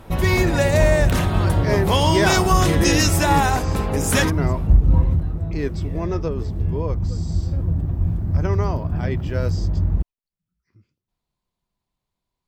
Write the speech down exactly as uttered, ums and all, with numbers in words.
And yeah, it is, it's, you know, it's one of those books. I don't know. I just